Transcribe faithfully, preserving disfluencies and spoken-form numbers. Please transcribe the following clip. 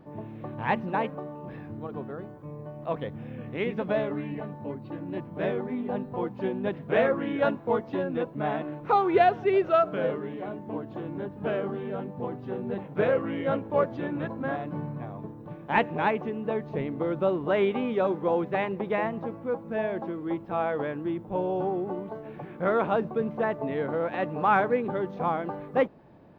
And tonight, you want to go very? Okay. He's a very unfortunate, very unfortunate, very unfortunate man. Oh, yes, he's a very unfortunate, very unfortunate, very unfortunate man. Now, at night in their chamber, the lady arose and began to prepare to retire and repose. Her husband sat near her, admiring her charms. They